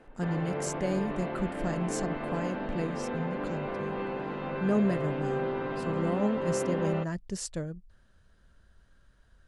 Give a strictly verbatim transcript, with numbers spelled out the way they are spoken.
On the next day they could find some quiet place in the country, no matter where, so long as they were not disturbed